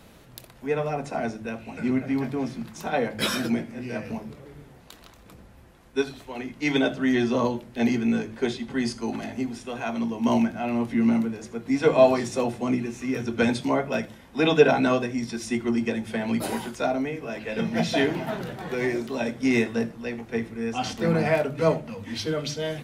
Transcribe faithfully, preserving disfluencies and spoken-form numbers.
We had a lot of tires at that point. He was, he was doing some tire movement at yeah. that point. This was funny. Even at three years old, and even the cushy preschool, man, he was still having a little moment. I don't know if you remember this, but these are always so funny to see as a benchmark. Like, little did I know that he's just secretly getting family portraits out of me, like at every shoot. So he was like, yeah, let label pay for this. I still didn't have a belt, though. You see what I'm saying?